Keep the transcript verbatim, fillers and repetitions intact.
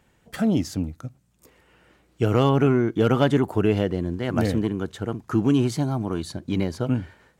편이 있습니까? 여러를 여러 가지를 고려해야 되는데 말씀드린 네. 것처럼 그분이 희생함으로 인해서 음.